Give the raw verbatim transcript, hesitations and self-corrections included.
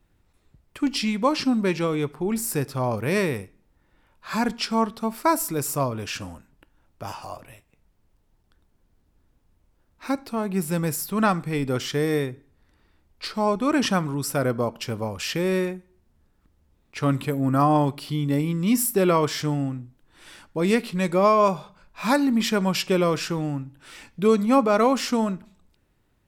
تو جیباشون به جای پول ستاره، هر چهار تا فصل سالشون بهاره. حتی اگه زمستونم پیداشه، چادرشم رو سر باغچه واشه، چون که اونا کینه ای نیست دلاشون، با یک نگاه حل میشه مشکلاشون. دنیا براشون